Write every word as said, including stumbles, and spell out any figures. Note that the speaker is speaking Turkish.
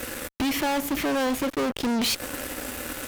Bir felsefe felsefe okuyayım bir şey.